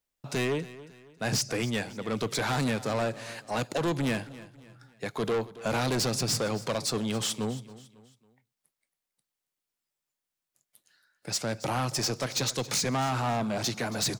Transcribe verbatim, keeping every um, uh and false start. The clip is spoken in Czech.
ty, ne stejně, nebudeme to přehánět, ale, ale podobně, jako do realizace svého pracovního snu. Ve své práci se tak často přemáháme a říkáme si,